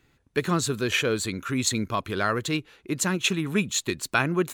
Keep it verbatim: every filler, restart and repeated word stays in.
Because of the show's increasing popularity, it's actually reached its bandwidth